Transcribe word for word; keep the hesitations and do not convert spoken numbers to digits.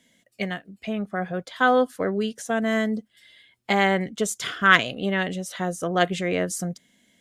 in a, paying for a hotel for weeks on end, and just time, you know, it just has the luxury of some